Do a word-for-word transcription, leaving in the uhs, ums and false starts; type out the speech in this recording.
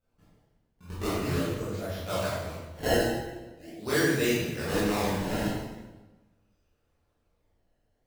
Where do they